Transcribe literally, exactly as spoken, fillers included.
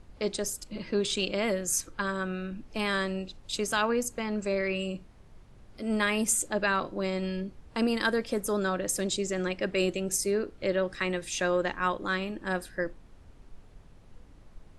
it just who she is. Um, and she's always been very nice about when, I mean, other kids will notice when she's in like a bathing suit, it'll kind of show the outline of her